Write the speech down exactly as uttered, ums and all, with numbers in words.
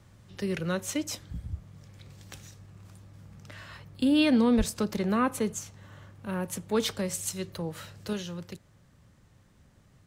четырнадцать. И номер сто тринадцать, цепочка из цветов. Тоже вот такие.